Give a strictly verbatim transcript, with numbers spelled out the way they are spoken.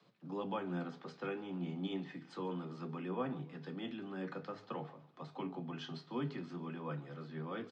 Глобальное распространение неинфекционных заболеваний – это медленная катастрофа, поскольку большинство этих заболеваний развивается